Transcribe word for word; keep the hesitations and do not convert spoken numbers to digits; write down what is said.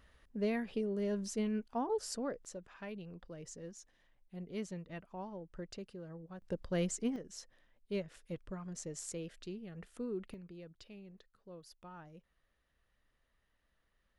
There he lives in all sorts of hiding places and isn't at all particular what the place is, if it promises safety and food can be obtained close by.